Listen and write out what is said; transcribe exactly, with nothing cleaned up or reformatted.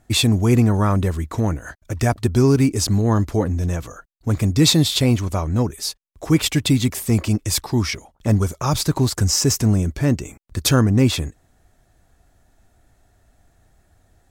waiting around every corner, adaptability is more important than ever. When conditions change without notice, quick strategic thinking is crucial. And with obstacles consistently impending, determination